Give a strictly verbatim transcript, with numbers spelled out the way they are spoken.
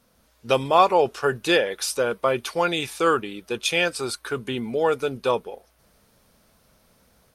The model predicts that by twenty thirty the chances could be more than double.